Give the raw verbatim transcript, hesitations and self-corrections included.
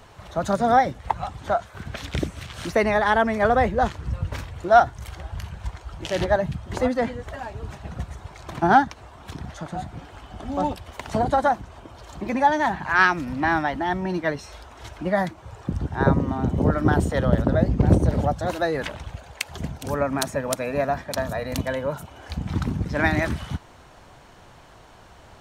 छ छ छ भाइ छ बिस्तारै निकाल आरामले निकाल ल भाइ ल ल बिस्तारै निकाल बिस्तारै बिस्तारै हाँ छ छ छ छ छ निकाल निकाल न आम्मा भाइ दामी निकालिस् निकाल आम्मा गोल्डन मासेर हो त भाइ मासेरको बच्चा हो त भाइ हो त गोल्डन मासेरको बच्चा हेरिहाल केटा भाइले निकालेको यसरी निकाल